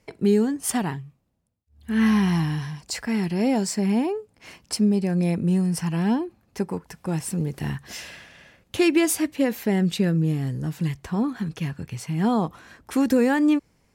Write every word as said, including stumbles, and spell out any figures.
미운 사랑. 아, 추가열의 여수행, 진미령의 미운 사랑 두 곡 듣고 왔습니다. 케이비에스 해피 에프엠 주현미의 러브레터 함께하고 계세요. 구도연님